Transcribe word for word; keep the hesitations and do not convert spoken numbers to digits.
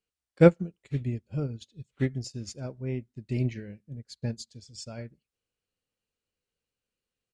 Government could be opposed if grievances outweighed the danger and expense to society.